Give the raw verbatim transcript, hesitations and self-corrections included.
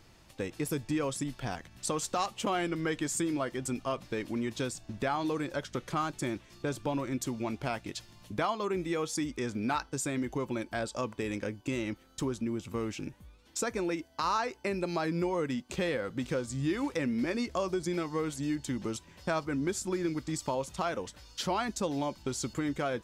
It's a D L C pack. So stop trying to make it seem like it's an update when you're just downloading extra content that's bundled into one package. Downloading D L C is not the same equivalent as updating a game to its newest version. Secondly, I and the minority care because you and many other Xenoverse YouTubers have been misleading with these false titles, trying to lump the Supreme Kai